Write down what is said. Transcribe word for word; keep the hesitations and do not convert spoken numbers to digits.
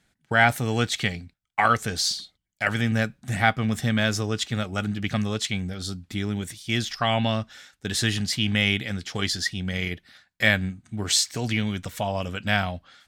Wrath of the Lich King, Arthas, everything that happened with him as the Lich King that led him to become the Lich King, that was dealing with his trauma, the decisions he made, and the choices he made. And we're still dealing with the fallout of it now.